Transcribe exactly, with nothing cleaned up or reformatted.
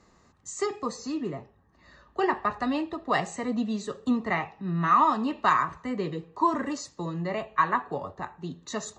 Se possibile, quell'appartamento può essere diviso in tre, ma ogni parte deve corrispondere alla quota di ciascuno.